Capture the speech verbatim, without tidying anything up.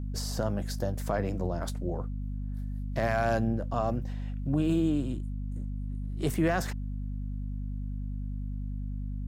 some extent, fighting the last war. And um, we, if you ask